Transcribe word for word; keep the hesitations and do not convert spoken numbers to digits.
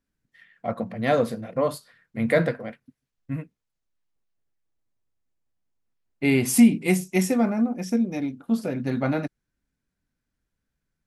Acompañados en arroz. Me encanta comer. Ujú. Eh, sí, es ese banano, es el, el justo el del banano.